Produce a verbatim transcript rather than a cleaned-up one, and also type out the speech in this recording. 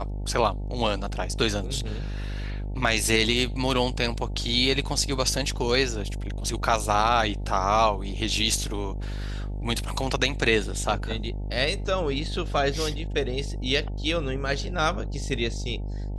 sei lá, um ano atrás, dois anos. Uhum. Mas ele morou um tempo aqui e ele conseguiu bastante coisa. Tipo, ele conseguiu casar e tal, e registro muito por conta da empresa, saca? Entendi. É, então, isso faz uma diferença. E aqui eu não imaginava que seria assim.